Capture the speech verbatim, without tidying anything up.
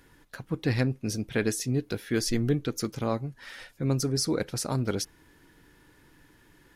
Kaputte Hemden sind prädestiniert dafür, sie im Winter zu tragen, wenn man sowieso etwas anderes